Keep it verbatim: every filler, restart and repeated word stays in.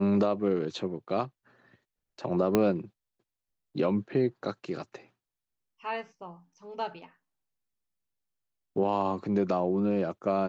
정답을 외쳐볼까? 정답은 연필깎이 같아. 잘했어. 정답이야. 와, 근데 나 오늘 약간